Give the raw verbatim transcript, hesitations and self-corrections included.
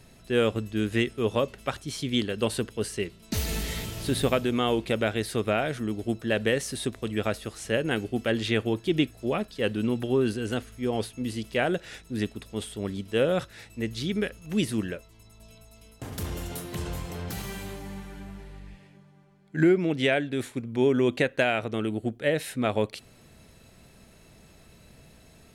de V Europe, partie civile dans ce procès. Ce sera demain au Cabaret Sauvage. Le groupe Labesse se produira sur scène, un groupe algéro-québécois qui a de nombreuses influences musicales. Nous écouterons son leader, Nedjim Bouizoul. Le mondial de football au Qatar dans le groupe F, Maroc,